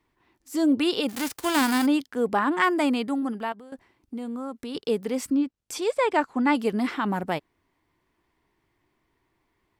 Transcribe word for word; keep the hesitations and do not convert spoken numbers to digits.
जों बे एड्रेसखौ लानानै गोबां आन्दायनाय दंमोनब्लाबो, नोङो बे एड्रेसनि थि जायगाखौ नागिरनो हामारबाय।